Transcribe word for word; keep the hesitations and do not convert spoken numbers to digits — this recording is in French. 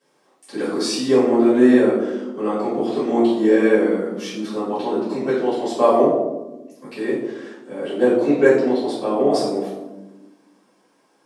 C'est-à-dire que si à un moment donné, euh, on a un comportement qui est, euh, chez nous très important, d'être complètement transparent, ok, euh, j'aime bien être complètement transparent, ça m'en